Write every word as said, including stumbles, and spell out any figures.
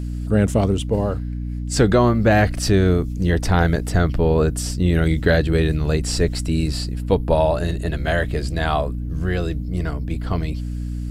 grandfather's bar. So going back to your time at Temple, it's, you know, you graduated in the late sixties. Football in, in America is now really, you know, becoming